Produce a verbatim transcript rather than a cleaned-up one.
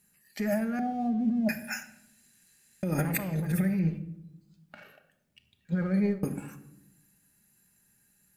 Jalan gitu. Oh, ada apa? Masuk lagi. Masuk lagi itu.